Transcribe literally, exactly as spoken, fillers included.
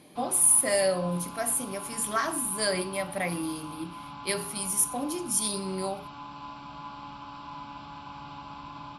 Noção, tipo assim, eu fiz lasanha pra ele, eu fiz escondidinho.